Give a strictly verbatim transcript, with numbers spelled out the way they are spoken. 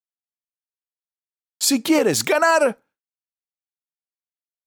Si quieres ganar,